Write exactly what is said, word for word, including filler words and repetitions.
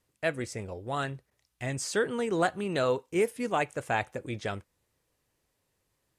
every single one, and certainly let me know if you like the fact that we jumped